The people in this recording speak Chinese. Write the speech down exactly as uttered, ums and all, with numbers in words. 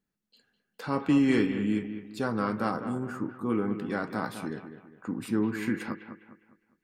他毕业于加拿大英属哥伦比亚大学，主修市场。